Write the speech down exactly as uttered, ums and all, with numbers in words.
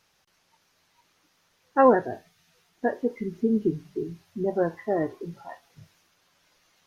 However, such a contingency never occurred in practice.